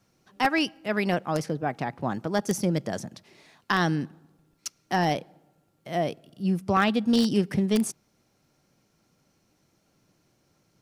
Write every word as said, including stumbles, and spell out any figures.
Every every note always goes back to Act One, but let's assume it doesn't. Um, uh, uh, you've blinded me. You've convinced